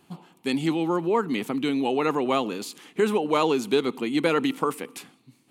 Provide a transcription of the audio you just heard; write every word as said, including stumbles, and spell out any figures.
then he will reward me if I'm doing well, whatever well is. Here's what well is biblically. You better be perfect.